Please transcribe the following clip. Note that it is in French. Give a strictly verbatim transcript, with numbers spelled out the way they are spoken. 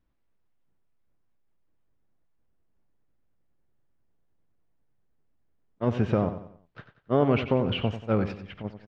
Non, c'est ça. Non, moi je pense, je pense ça aussi. Je pense que